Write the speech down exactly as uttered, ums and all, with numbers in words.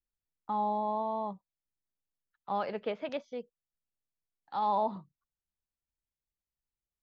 어, 어, 이렇게 세 개씩, 어,